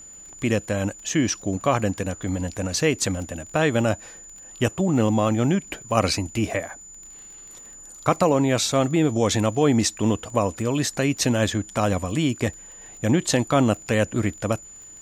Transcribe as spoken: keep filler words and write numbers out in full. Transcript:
pidetään syyskuun kahdeskymmenesseitsemäs päivänä ja tunnelma on jo nyt varsin tiheä. Kataloniassa on viime vuosina voimistunut valtiollista itsenäisyyttä ajava liike ja nyt sen kannattajat yrittävät